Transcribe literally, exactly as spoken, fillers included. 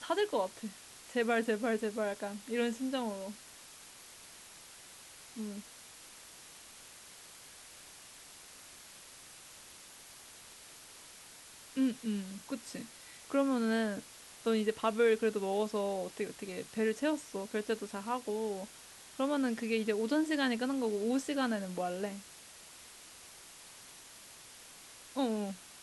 찾을 것 같아. 제발, 제발, 제발, 약간, 이런 심정으로. 음, 음, 음, 그치. 그러면은, 넌 이제 밥을 그래도 먹어서 어떻게, 어떻게 배를 채웠어. 결제도 잘 하고. 그러면은 그게 이제 오전 시간이 끄는 거고, 오후 시간에는 뭐 할래? 어, 어.